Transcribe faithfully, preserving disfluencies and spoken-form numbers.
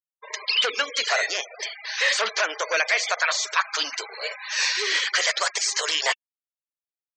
Che non ti farò niente. Soltanto quella testa te la spacco in due. Quella tua testolina